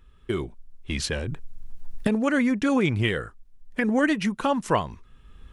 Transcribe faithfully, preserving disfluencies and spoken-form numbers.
"You," he said. "And what are you doing here? And where did you come from?"